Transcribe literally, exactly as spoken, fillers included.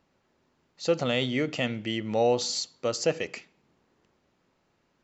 Certainly you can be more specific.